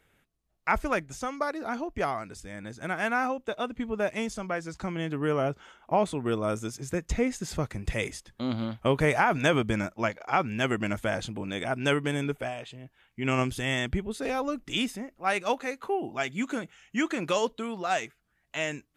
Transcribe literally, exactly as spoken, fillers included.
I feel like the somebody, I hope y'all understand this. And I, and I hope that other people that ain't somebody's that's coming in to realize, also realize this, is that taste is fucking taste. Mm-hmm. Okay. I've never been a, like, I've never been a fashionable nigga. I've never been into fashion. You know what I'm saying? People say I look decent. Like, okay, cool. Like you can, you can go through life and